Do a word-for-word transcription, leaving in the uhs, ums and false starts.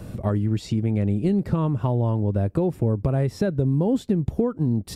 Are you receiving any income? How long will that go for? But I said the most important